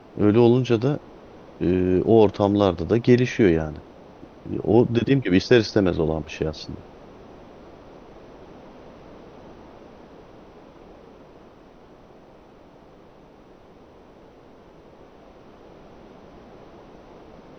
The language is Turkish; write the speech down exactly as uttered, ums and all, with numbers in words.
Öyle olunca da e, o ortamlarda da gelişiyor yani. O dediğim gibi ister istemez olan bir şey aslında.